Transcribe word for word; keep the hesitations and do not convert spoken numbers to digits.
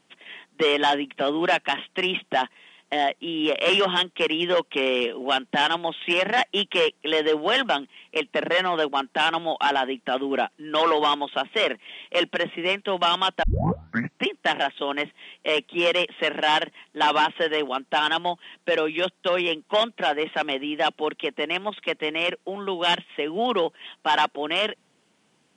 de la dictadura castrista, uh, y ellos han querido que Guantánamo cierre y que le devuelvan el terreno de Guantánamo a la dictadura. No lo vamos a hacer. El presidente Obama, por distintas razones, eh, quiere cerrar la base de Guantánamo, pero yo estoy en contra de esa medida porque tenemos que tener un lugar seguro para poner